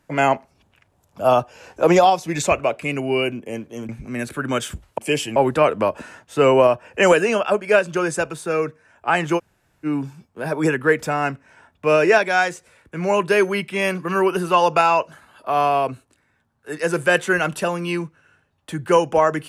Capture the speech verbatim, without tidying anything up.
amount. Uh, I mean, obviously, we just talked about Candlewood, and, and, and I mean, that's pretty much fishing, all we talked about. So, uh, anyway, I hope you guys enjoy this episode. I enjoyed it. We had a great time. But, yeah, guys, Memorial Day weekend, remember what this is all about. Um, as a veteran, I'm telling you to go barbecue.